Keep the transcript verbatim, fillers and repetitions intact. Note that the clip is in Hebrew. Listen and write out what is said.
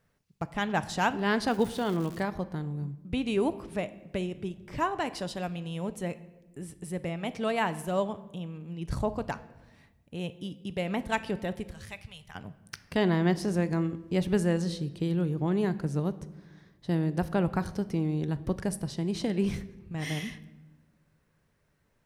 בכאן ועכשיו. לאן שהגוף שלנו לוקח אותנו גם. בדיוק, ובעיקר בהקשר של המיניות, זה, זה באמת לא יעזור אם נדחוק אותה. היא, היא באמת רק יותר תתרחק מאיתנו. כן, האמת שזה גם, יש בזה איזושהי כאילו אירוניה כזאת, שדווקא לוקחת אותי לפודקאסט השני שלי. מהמם.